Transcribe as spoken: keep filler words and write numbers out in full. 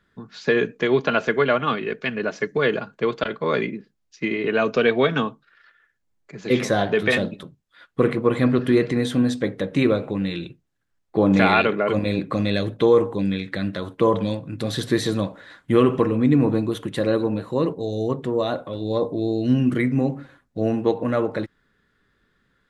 Se- ¿te gustan las secuelas o no? Y depende de la secuela. ¿Te gusta el cover? Y si el autor es bueno, qué sé yo, Exacto, depende. exacto. Porque, por ejemplo, tú ya tienes una expectativa con el, con Claro, el, con claro. el, con el autor, con el cantautor, ¿no? Entonces tú dices, no, yo por lo mínimo vengo a escuchar algo mejor o otro, a- o, o un ritmo o un vo- una vocalización